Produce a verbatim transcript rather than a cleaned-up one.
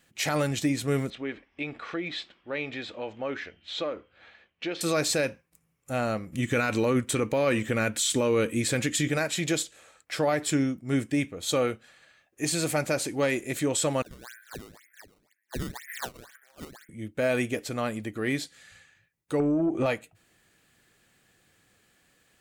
challenge these movements with increased ranges of motion. So, just as I said, um, you can add load to the bar, you can add slower eccentrics, you can actually just try to move deeper. So, this is a fantastic way if you're someone you barely get to ninety degrees, go like